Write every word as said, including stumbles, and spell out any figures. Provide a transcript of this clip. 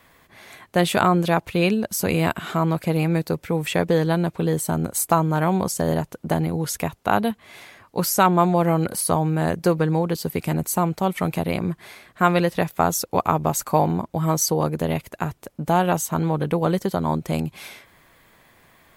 Den tjugoandra april så är han och Karim ute och provkör bilen när polisen stannar dem och säger att den är oskattad. Och samma morgon som dubbelmordet så fick han ett samtal från Karim. Han ville träffas och Abbas kom och han såg direkt att Darras han mådde dåligt utan någonting.